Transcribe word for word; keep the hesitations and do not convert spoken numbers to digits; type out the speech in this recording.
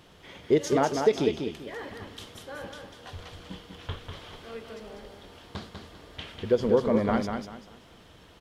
It's, it's not, not sticky. sticky. Yeah, it's not. Oh, it doesn't work. It doesn't, it doesn't work on the non-sticky.